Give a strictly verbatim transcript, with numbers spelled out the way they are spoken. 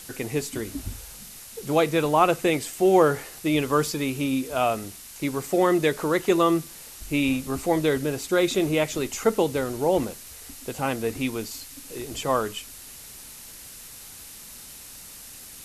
American history. Dwight did a lot of things for the university. He um, he reformed their curriculum. He reformed their administration. He actually tripled their enrollment the time that he was in charge.